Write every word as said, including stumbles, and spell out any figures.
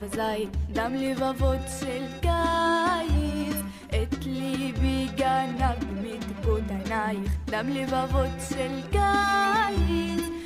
אזי דם לבבות של קיץ, את ליבי גנב מתקות עינייך. דם לבבות של קיץ